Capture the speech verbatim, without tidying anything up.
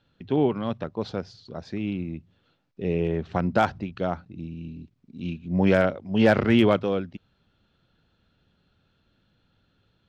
Tour, ¿no? Estas cosas así eh, fantásticas y, y muy, a, muy arriba todo el tiempo.